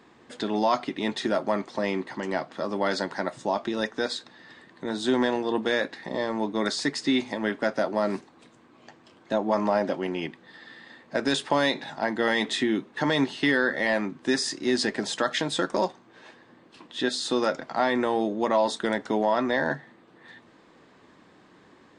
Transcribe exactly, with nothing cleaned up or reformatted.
to lock it into that one plane coming up. Otherwise I'm kind of floppy like this. I'm going to zoom in a little bit and we'll go to sixty, and we've got that one that one line that we need. At this point I'm going to come in here, and this is a construction circle just so that I know what all's going to go on there.